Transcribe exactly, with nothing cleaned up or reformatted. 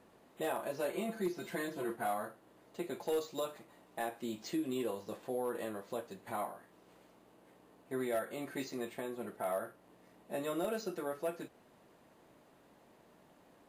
Now, as I increase the transmitter power, take a close look at the two needles, the forward and reflected power. Here we are increasing the transmitter power, and you'll notice that the reflected